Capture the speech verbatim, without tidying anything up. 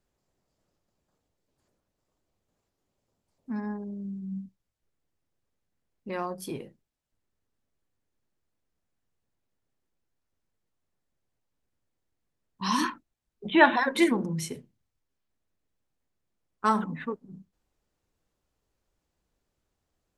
嗯，了解。啊，居然还有这种东西啊！你说。